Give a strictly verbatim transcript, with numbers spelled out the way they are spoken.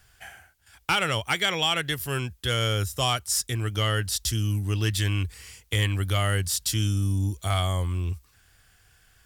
I don't know. I got a lot of different uh, thoughts in regards to religion, in regards to um,